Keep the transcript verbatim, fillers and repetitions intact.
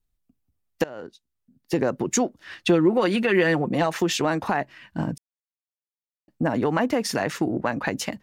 的这个补助，就如果一个人我们要付十万块，呃，那由 MyTax 来付五万块钱，